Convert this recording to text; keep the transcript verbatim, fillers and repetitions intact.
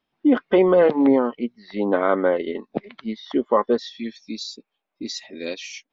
Yeqqim armi i d-zzin εamayen, i d-yessufeɣ tasfift tis tis ḥdac.